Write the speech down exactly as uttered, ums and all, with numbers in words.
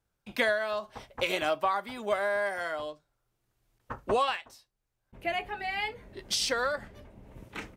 Girl in a Barbie world. What? Can I come in? Sure.